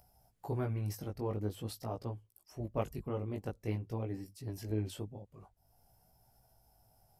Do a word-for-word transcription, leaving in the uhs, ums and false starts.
Come amministratore del suo stato, fu particolarmente attento alle esigenze del suo popolo.